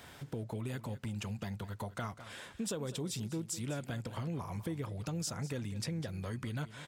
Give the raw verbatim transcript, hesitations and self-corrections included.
報告呢一個變種病毒嘅國家。咁世衛早前亦都指咧，病毒喺南非嘅豪登省嘅年青人裏邊咧